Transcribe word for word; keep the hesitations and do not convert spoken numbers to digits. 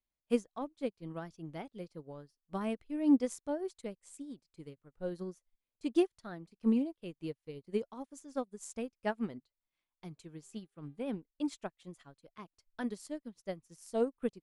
His object in writing that letter was, by appearing disposed to accede to their proposals, to give time to communicate the affair to the officers of the state government, and to receive from them instructions how to act under circumstances so critical